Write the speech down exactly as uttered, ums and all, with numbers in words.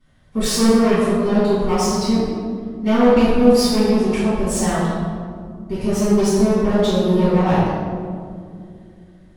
For slaver and for political prostitute, now it behooves for you the trumpet sound, because in this third dungeon ye abide.